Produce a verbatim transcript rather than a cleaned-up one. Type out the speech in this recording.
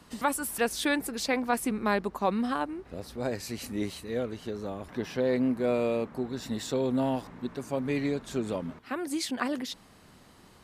Was ist das schönste Geschenk, was Sie mal bekommen haben? Das weiß ich nicht, ehrlich gesagt. Geschenk äh, gucke ich nicht so nach, mit der Familie zusammen. Haben Sie schon alle Geschenke?